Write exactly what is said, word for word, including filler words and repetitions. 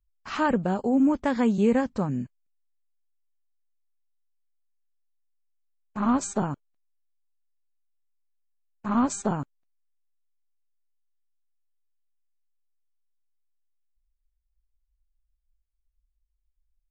حرباء متغيرة. عصا عصا.